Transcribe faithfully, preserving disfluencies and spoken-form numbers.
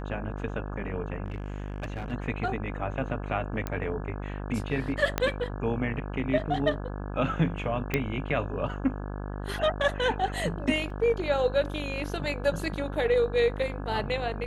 अचानक से सब खड़े हो जाएंगे, अचानक से किसी ने कहा सब साथ में खड़े हो गए, टीचर भी दो मिनट के लिए तो वो चौंक के ये क्या हुआ। देख भी लिया होगा कि ये सब एकदम से क्यों खड़े हो गए, कहीं मारने वारने